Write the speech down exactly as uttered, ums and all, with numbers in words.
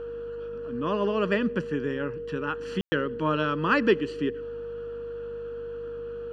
Not a lot of empathy there to that fear, but uh, my biggest fear...